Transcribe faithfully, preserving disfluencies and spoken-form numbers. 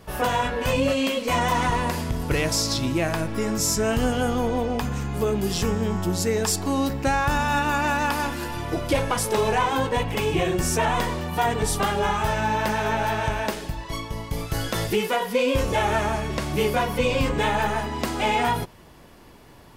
Família, preste atenção, vamos juntos escutar o que a Pastoral da Criança vai nos falar. Viva a vida, viva a vida, é a